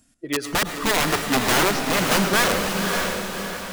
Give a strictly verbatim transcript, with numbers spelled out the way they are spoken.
It is good corn if you boil it and then boil it.